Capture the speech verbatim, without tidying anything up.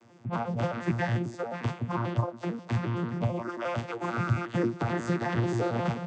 Dancer, I want you to be more like the world. Fancy dancer.